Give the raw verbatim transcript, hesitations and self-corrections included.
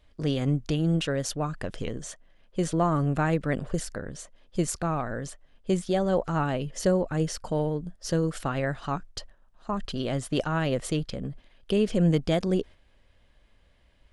and dangerous walk of his, his long, vibrant whiskers, his scars, his yellow eye, so ice-cold, so fire-hot, haughty as the eye of Satan, gave him the deadly